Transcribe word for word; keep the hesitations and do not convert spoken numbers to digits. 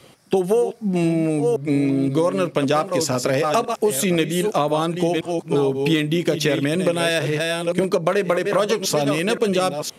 तो वो गवर्नर पंजाब के साथ रहे। अब उसी नबील आवान को पीएनडी का चेयरमैन बनाया है, क्योंकि बड़े बड़े प्रोजेक्ट्स आने हैं ना पंजाब